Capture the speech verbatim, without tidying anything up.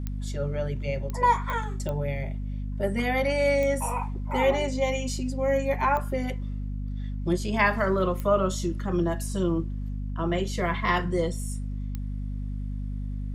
she'll really be able to, to wear it. But there it is. There it is, Yeti. She's wearing your outfit. When she have her little photo shoot coming up soon, I'll make sure I have this